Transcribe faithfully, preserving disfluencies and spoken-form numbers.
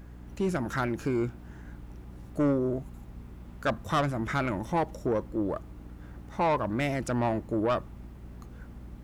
ที่สำคัญคือกูกับความสัมพันธ์ของครอบครัวกูอะพ่อกับแม่จะมองกูว่า